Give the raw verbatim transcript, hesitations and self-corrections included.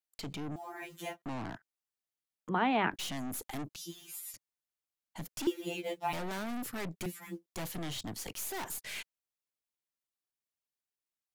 to do more and get more. My actions and peace have deviated by allowing for a different definition of success.